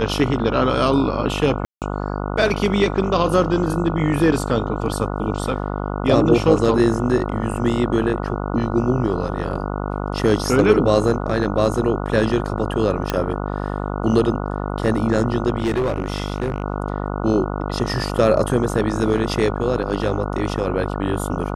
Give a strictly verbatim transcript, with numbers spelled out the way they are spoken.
şehirler al, şey yapıyoruz. Belki bir yakında Hazar Denizi'nde bir yüzeriz kanka fırsat bulursak. Yanında şort Hazar Denizi'nde yüzmeyi böyle çok uygun bulmuyorlar ya. Şey açısından böyle bazen aynen bazen o plajları kapatıyorlarmış abi. Bunların kendi inancında bir yeri varmış işte. Bu işte şu şutlar atıyor mesela bizde böyle şey yapıyorlar ya, Hacı Ahmet diye bir şey var belki biliyorsundur.